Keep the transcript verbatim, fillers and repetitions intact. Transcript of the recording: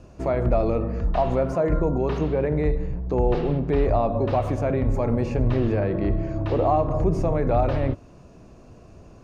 Five dollar आप website को go through करेंगे तो उन पे आपको काफ़ी सारी इन्फॉर्मेशन मिल जाएगी और आप खुद समझदार हैं।